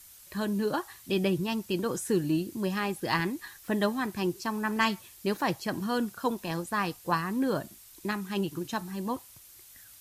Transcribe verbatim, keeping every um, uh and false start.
hơn nữa để đẩy nhanh tiến độ xử lý mười hai dự án, phấn đấu hoàn thành trong năm nay, nếu phải chậm hơn không kéo dài quá nửa năm hai nghìn không trăm hai mươi mốt.